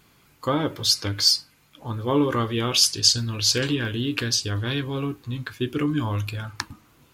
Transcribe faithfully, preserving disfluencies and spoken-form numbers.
Kaebusteks on valuraviarsti sõnul selja-, liiges- ja käevalud ning fibromüalgia.